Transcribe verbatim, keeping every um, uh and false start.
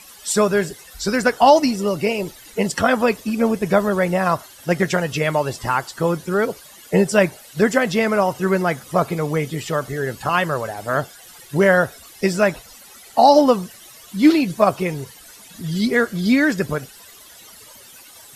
So there's so there's like all these little games, and it's kind of like even with the government right now, like they're trying to jam all this tax code through, and it's like they're trying to jam it all through in like fucking a way too short period of time or whatever, where it's like all of you need fucking year, years to put